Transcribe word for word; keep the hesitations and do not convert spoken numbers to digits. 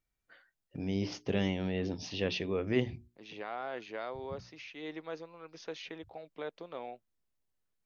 É meio estranho mesmo. Você já chegou a ver? Já, já eu assisti ele, mas eu não lembro se eu assisti ele completo, não.